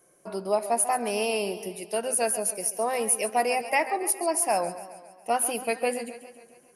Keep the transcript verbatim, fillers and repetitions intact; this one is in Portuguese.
do, do afastamento, de todas essas questões, eu parei até com a musculação. Então, assim, foi coisa de